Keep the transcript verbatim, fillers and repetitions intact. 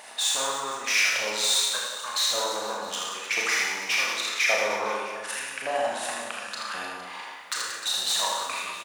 Slowly the shuttles that passed over the lawns of the Egyptian chased each other away, land and time, till it was in